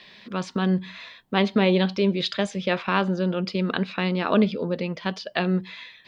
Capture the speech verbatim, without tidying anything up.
was man manchmal, je nachdem, wie stressig ja Phasen sind und Themen anfallen, ja auch nicht unbedingt hat. Ähm,